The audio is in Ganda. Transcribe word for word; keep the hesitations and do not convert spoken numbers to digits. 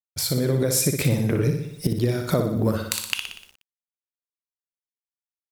Amasomero ga sekendule egya Kaggwa.